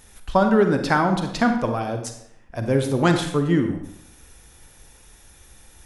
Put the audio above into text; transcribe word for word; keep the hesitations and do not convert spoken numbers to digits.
Plunder in the town to tempt the lads, and there's the wench for you.